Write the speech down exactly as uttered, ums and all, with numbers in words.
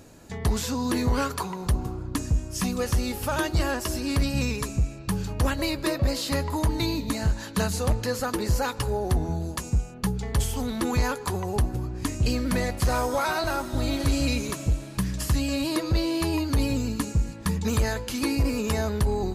Uzuri wako siwezi fanya siri, wanibebeshe gunia la zote zambi zako. Sumu yako imetawala mwili, si mimi, ni akili yangu.